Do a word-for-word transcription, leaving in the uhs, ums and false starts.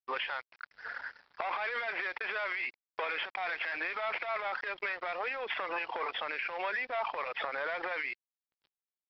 باشند. آخرین وضعیت جوی: بارش پراکنده برف در برخی از محورهای استانهای خراسان شمالی و خراسان رضوی.